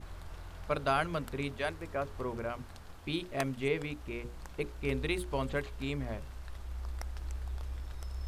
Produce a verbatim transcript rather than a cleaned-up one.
ਪ੍ਰਧਾਨ ਮੰਤਰੀ ਜਨ ਵਿਕਾਸ ਪ੍ਰੋਗਰਾਮ ਪੀ ਐੱਮ ਜੇ ਵੀ ਕੇ ਇੱਕ ਕੇਂਦਰੀ ਸਪਾਂਸਰਡ ਸਕੀਮ ਹੈ।